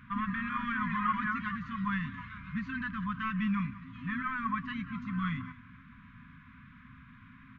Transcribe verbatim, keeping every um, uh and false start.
Babelo yo bono botika biso boye. Biso nda to vota bino. Lelo yo botaki kiti boye.